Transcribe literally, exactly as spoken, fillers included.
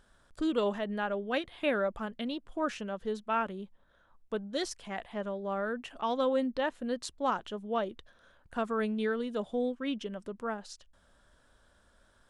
Pluto had not a white hair upon any portion of his body, but this cat had a large, although indefinite splotch of white, covering nearly the whole region of the breast.